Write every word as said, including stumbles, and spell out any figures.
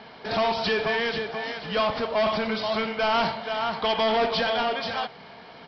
Tas gedir, yatıb atın üstündə, qabağa gələn